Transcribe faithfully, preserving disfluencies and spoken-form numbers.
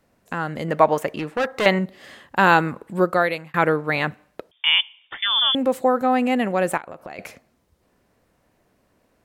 um, in the bubbles that you've worked in um, regarding how to ramp before going in, and what does that look like?